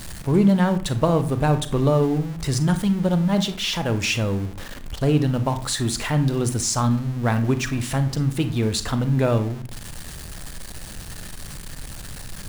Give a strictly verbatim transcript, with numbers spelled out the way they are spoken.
For in and out, above, about, below, 'tis nothing but a magic shadow show, played in a box whose candle is the sun, round which we phantom figures come and go.